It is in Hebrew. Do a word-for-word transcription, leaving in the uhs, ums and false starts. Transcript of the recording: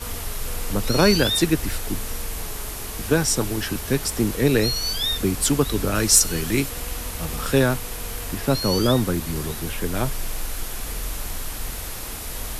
המטרה היא להציג את תפקוד והסמוי של טקסטים אלה בעיצוב התודעה הישראלית, ערכיה, תפיסת העולם והאידיאולוגיה שלה,